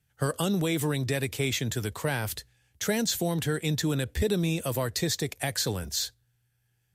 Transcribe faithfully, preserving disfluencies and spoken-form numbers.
Her unwavering dedication to the craft transformed her into an epitome of artistic excellence.